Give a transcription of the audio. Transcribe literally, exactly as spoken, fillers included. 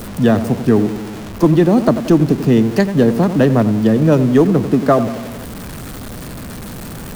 và phục vụ. Cùng với đó tập trung thực hiện các giải pháp đẩy mạnh giải ngân vốn đầu tư công.